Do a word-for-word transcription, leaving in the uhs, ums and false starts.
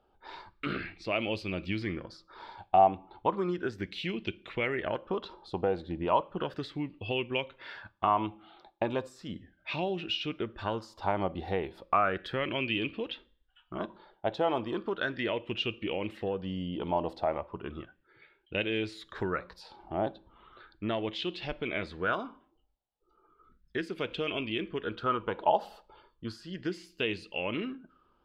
So I'm also not using those. Um, what we need is the queue, the query output. So basically the output of this whole block. Um, and let's see, how should a pulse timer behave? I turn on the input, right? I turn on the input and the output should be on for the amount of time I put in here. That is correct, right? Now what should happen as well is if I turn on the input and turn it back off, you see this stays on